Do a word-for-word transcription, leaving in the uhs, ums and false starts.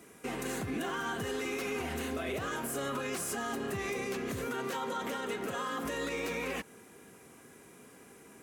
Надо ли бояться высоты? Над облаками правда ли?